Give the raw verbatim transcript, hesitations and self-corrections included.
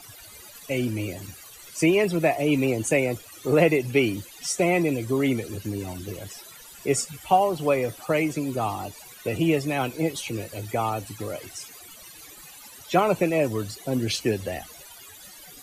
Amen. So he ends with that amen, saying, let it be. Stand in agreement with me on this. It's Paul's way of praising God that he is now an instrument of God's grace. Jonathan Edwards understood that.